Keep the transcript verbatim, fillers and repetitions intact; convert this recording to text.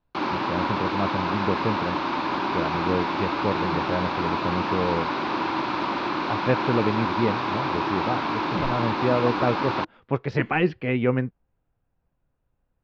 Un centro que más en lindo centro, que el amigo Jeff Gordon, ya sabemos que le gusta mucho hacérselo venir bien, ¿no? Decir, va, es que se han anunciado tal cosa. Pues que sepáis que yo me